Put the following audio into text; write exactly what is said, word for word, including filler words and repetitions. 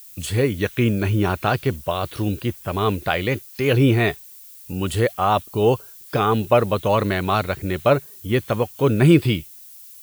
मुझे यकीन नहीं आता कि बाथरूम की तमाम टाइलें टेढ़ी हैं। मुझे आपको काम पर बतौर मेहमान रखने पर यह तवक्को नहीं थी।